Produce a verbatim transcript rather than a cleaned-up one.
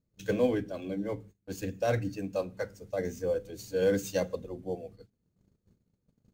новый там намек, то есть ретаргетинг там как-то так сделать, то есть эр эс я по-другому.